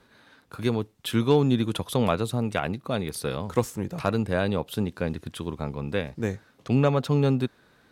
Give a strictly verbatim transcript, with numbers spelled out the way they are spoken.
그게 뭐 즐거운 일이고 적성 맞아서 한 게 아닐 거 아니겠어요. 그렇습니다. 다른 대안이 없으니까 이제 그쪽으로 간 건데 네. 동남아 청년들